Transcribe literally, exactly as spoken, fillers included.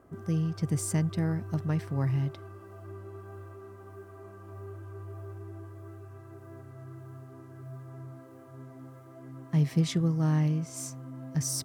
to the center of my forehead. I visualize a